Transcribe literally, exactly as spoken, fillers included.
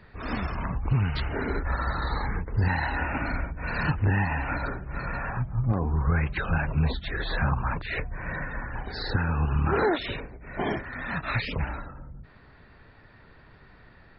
There. There. Oh, Rachel, I've missed you so much. So much. Hush now.